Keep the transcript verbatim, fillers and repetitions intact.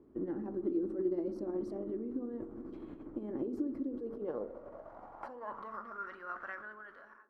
did not have a video for today, so I decided to refilm it. And I easily could have, like, you know, cut it up, never have a video up, but I really wanted to have